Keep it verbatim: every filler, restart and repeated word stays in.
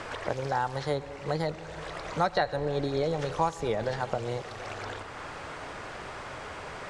ตอนนี้น้ำไม่ใช่ไม่ใช่นอกจากจะมีดียังมีข้อเสียด้วยครับตอนนี้